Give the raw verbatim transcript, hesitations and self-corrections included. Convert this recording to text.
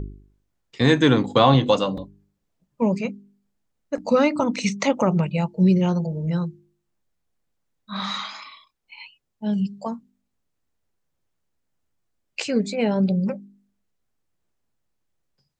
걔네들은 고양이 과잖아. 그러게. 근데 고양이과랑 비슷할 거란 말이야. 고민을 하는 거 보면. 아, 고양이과? 키우지, 애완동물?